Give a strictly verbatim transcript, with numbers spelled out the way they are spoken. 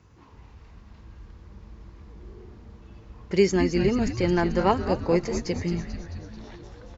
признак делимости на два какой то степени